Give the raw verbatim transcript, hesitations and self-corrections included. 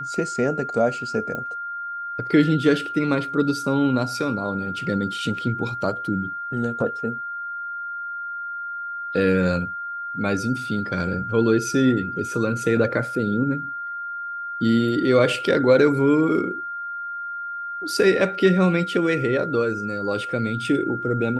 sessenta que tu acha, setenta. É porque hoje em dia acho que tem mais produção nacional, né? Antigamente tinha que importar tudo. Né, pode ser. É, mas enfim, cara, rolou esse, esse lance aí da cafeína. E eu acho que agora eu vou. Não sei, é porque realmente eu errei a dose, né? Logicamente, o problema